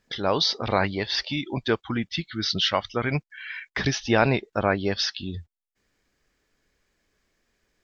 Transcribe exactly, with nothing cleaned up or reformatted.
Klaus Rajewski und der Politikwissenschaftlerin Christiane Rajewski.